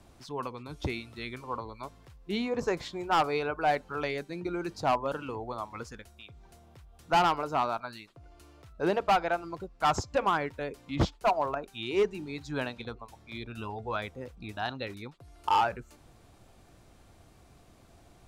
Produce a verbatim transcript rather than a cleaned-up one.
കൊടുക്കുന്നു, change icon കൊടുക്കുന്നു. ഈ ഒരു സെക്ഷനിൽ നിന്ന് അവൈലബിൾ ആയിട്ടുള്ള ഏതെങ്കിലും ഒരു ചവർ ലോഗോ നമ്മൾ സെലക്ട് ചെയ്യും. ഇതാണ് നമ്മൾ സാധാരണ ചെയ്യുന്നത്. അതിന് പകരം നമുക്ക് കസ്റ്റമായിട്ട് ഇഷ്ടമുള്ള ഏത് ഇമേജ് വേണമെങ്കിലും നമുക്ക് ഈ ഒരു ലോഗോ ആയിട്ട് ഇടാൻ കഴിയും. ആ ഒരു